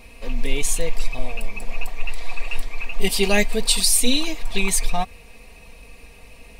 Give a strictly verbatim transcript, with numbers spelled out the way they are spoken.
A basic home. If you like what you see, please comment.